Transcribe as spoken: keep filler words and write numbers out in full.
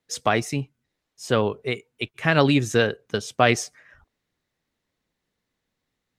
spicy. So it, it kind of leaves the, the spice